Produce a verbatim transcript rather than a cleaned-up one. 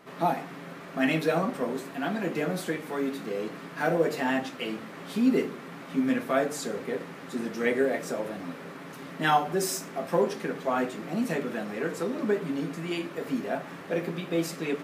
Hi, my name is Alan Prost, and I'm going to demonstrate for you today how to attach a heated humidified circuit to the Draeger X L ventilator. Now, this approach could apply to any type of ventilator. It's a little bit unique to the Avida, but it could be basically